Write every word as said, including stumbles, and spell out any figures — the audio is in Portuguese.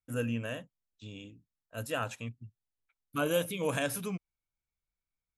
ali, né? De asiática, enfim. Mas assim, o resto do